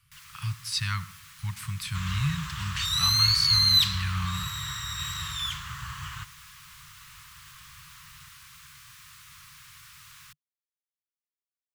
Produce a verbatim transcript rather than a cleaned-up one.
hat sehr gut funktioniert und damals haben wir